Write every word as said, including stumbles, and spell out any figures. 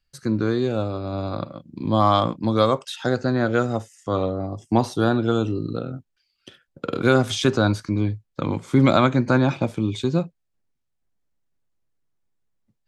اسكندرية ما ما جربتش حاجة تانية غيرها في في مصر يعني غير ال... غيرها في الشتاء يعني اسكندرية. طب في أماكن تانية أحلى في الشتاء؟